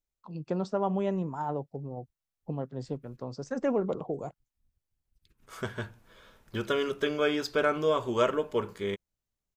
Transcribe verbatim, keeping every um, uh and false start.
como que no estaba muy animado como, como al principio, entonces es de volverlo a jugar. Yo también lo tengo ahí esperando a jugarlo porque